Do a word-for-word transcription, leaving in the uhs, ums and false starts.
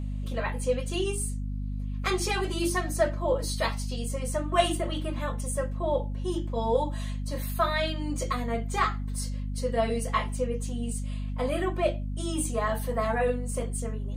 killer activities, and share with you some support strategies, so some ways that we can help to support people to find and adapt to those activities a little bit easier for their own sensory needs.